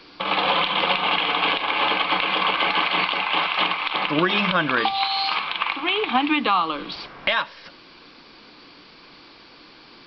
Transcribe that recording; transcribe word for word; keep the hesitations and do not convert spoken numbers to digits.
Three hundred. Three hundred dollars. F.